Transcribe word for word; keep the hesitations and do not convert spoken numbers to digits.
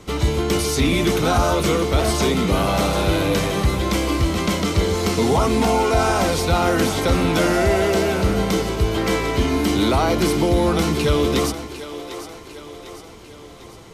See the clouds are passing by. One more last Irish thunder, light is born in Celtic.